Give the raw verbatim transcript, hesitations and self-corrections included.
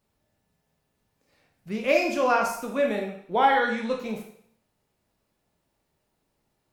The angel asks the women, why are you looking